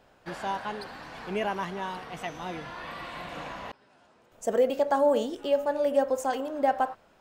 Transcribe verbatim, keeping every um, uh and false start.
Misalkan ini ranahnya S M A gitu. Seperti diketahui, event Liga Futsal ini mendapat